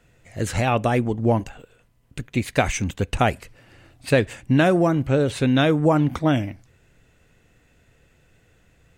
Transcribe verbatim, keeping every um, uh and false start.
as how they would want the discussions to take. So no one person, no one clan